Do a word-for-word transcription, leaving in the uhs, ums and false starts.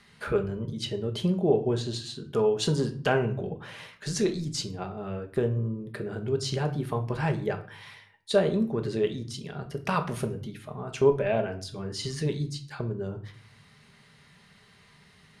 可能以前都听过，或是是都甚至担任过。可是这个疫情啊，呃，跟可能很多其他地方不太一样。在英国的这个疫情啊，在大部分的地方啊，除了北爱尔兰之外，其实这个疫情他们呢